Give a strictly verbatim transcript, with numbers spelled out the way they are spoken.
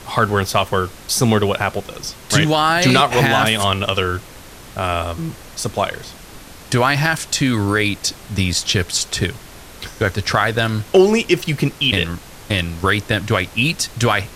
hardware and software similar to what Apple does. Right? Do I do not rely have, on other um, suppliers. Do I have to rate these chips too? Do I have to try them? Only if you can eat and, it. And rate them. Do I eat? Do I